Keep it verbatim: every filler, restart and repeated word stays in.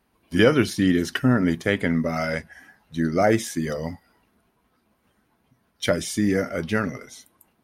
The other seat is currently taken by Julissio Chisea, a journalist.